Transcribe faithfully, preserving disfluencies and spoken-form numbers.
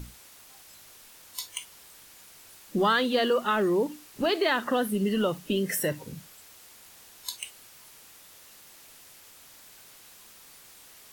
One yellow arrow wey dey across the middle of pink circle.